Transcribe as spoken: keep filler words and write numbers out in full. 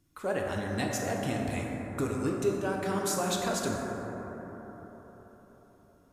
Credit on your next ad campaign. Go to linkedin dot com slash customer.